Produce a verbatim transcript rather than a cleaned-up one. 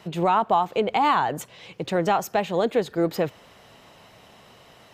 drop off in ads. It turns out special interest groups have